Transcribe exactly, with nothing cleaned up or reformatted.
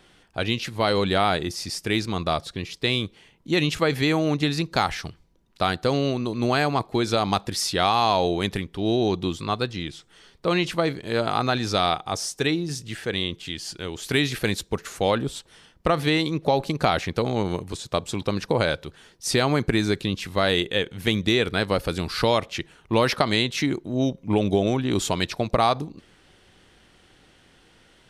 a gente vai olhar esses três mandatos que a gente tem e a gente vai ver onde eles encaixam. Tá? Então, não é uma coisa matricial, entra em todos, nada disso. Então, a gente vai é, analisar as três diferentes, é, os três diferentes portfólios para ver em qual que encaixa. Então, você está absolutamente correto. Se é uma empresa que a gente vai é, vender, né, vai fazer um short, logicamente, o long only, o somente comprado,